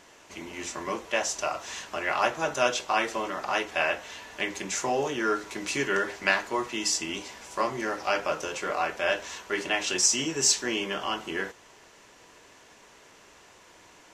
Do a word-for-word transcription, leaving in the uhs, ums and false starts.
You can use remote desktop on your iPod Touch, iPhone, or iPad and control your computer, Mac or P C, from your iPod Touch or iPad, where you can actually see the screen on here.